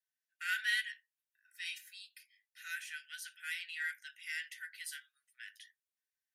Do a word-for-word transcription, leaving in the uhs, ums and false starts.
Ahmed Vefik Pasha was a pioneer of the Pan-Turkism movement.